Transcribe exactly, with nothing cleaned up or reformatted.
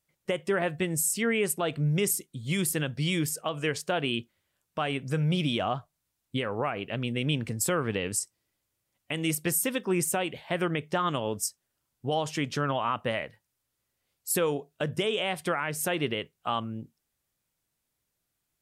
that there have been serious like misuse and abuse of their study by the media. Yeah, right. I mean, they mean conservatives. And they specifically cite Heather McDonald's Wall Street Journal op-ed. So a day after I cited it, um,